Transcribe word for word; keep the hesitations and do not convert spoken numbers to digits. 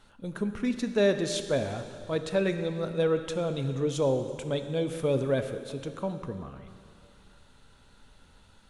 and completed their despair by telling them that their attorney had resolved to make no further efforts at a compromise.